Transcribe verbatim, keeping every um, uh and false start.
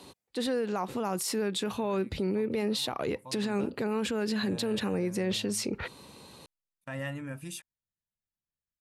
就是老夫老妻了之后频率变少，也就像刚刚说的，这很正常的一件事情。